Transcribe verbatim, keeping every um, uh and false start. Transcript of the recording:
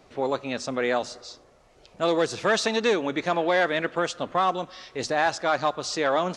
before looking at somebody else's. In other words, the first thing to do when we become aware of an interpersonal problem is to ask God, help us see our own